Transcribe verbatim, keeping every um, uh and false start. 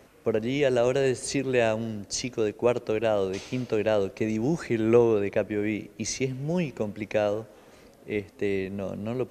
Por allí, a la hora de decirle a un chico de cuarto grado, de quinto grado, que dibuje el logo de Capio B, y si es muy complicado, este, no, no lo